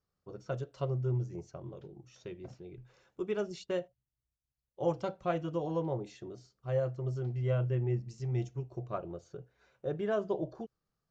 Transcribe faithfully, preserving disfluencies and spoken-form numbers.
Sadece tanıdığımız insanlar olmuş seviyesine geliyor. Bu biraz işte ortak paydada olamamışımız, hayatımızın bir yerde me- bizi mecbur koparması. E, biraz da okul